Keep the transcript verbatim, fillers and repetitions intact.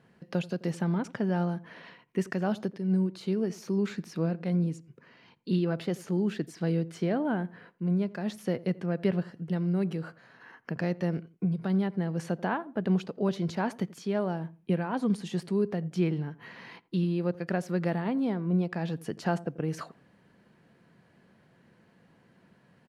То, что ты сама сказала, ты сказала, что ты научилась слушать свой организм. И вообще слушать свое тело, мне кажется, это, во-первых, для многих какая-то непонятная высота, потому что очень часто тело и разум существуют отдельно. И вот как раз выгорание, мне кажется, часто происходит